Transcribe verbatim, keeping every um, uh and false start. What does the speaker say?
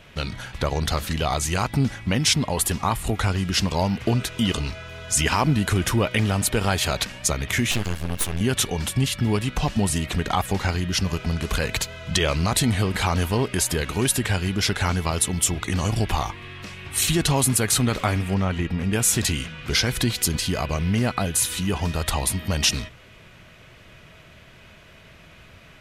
darunter viele Asiaten, Menschen aus dem afro-karibischen Raum und Iren. Sie haben die Kultur Englands bereichert, seine Küche revolutioniert und nicht nur die Popmusik mit afro-karibischen Rhythmen geprägt. Der Notting Hill Carnival ist der größte karibische Karnevalsumzug in Europa. viertausendsechshundert Einwohner leben in der City, beschäftigt sind hier aber mehr als vierhunderttausend Menschen.